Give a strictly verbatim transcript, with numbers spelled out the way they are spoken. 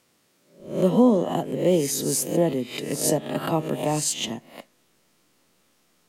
The hole at the base was threaded to accept a copper gas check.